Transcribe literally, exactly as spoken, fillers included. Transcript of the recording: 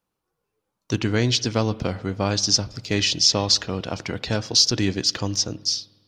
The deranged developer revised his application's source code after a careful study of its contents.